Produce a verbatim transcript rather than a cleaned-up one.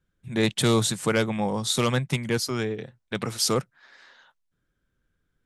De hecho, si fuera como solamente ingreso de, de profesor,